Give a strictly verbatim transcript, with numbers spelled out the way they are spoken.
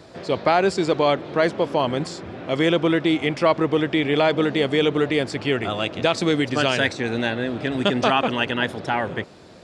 So Paris is about price performance, availability, interoperability, reliability, availability, and security. I like it. That's the way we it's design it. It's much sexier than that. We can, we can drop in like an Eiffel Tower picture.